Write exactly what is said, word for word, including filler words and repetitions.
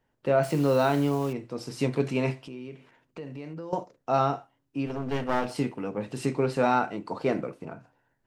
te va haciendo daño y entonces siempre tienes que ir tendiendo a ir donde va el círculo, pero este círculo se va encogiendo al final.